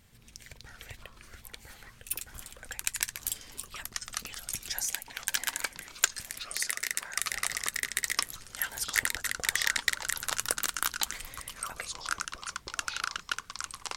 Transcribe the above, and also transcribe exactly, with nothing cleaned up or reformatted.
Perfect. Perfect. Perfect. Okay. Yep. You look just like me. Just perfect. Now let's go ahead and put some blush on. Okay.